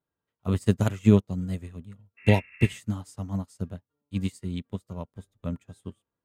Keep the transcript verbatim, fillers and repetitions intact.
aby se dar života nevyhodil. Byla pyšná sama na sebe, i když se jí postava postupem času